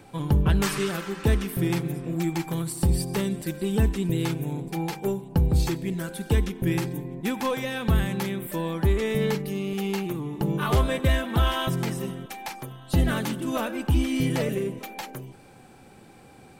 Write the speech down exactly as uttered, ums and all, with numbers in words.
Uh, I know say I go get the fame. We will consistent to the the name. Oh oh oh, shaping now to get the pay. You go hear my name for radio. I want me them ask me say, she na juju I be kill.